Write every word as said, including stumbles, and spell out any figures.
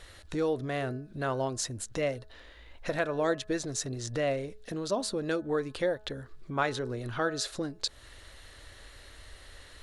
The old man, now long since dead, had had a large business in his day and was also a noteworthy character, miserly and hard as flint.